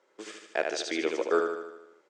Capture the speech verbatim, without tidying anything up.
at the speed of, or